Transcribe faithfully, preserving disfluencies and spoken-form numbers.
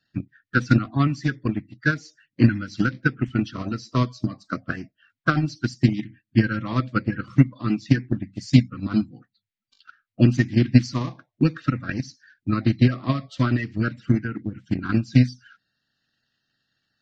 tussen 'n A N C-politikus en 'n mislukte provinsiale staatsmaatskappy, tans bestuur deur 'n raad wat deur 'n groep A N C-politici beman word. Ons het hierdie saak ook verwys na die D A Tshwane woordvoerder oor finansies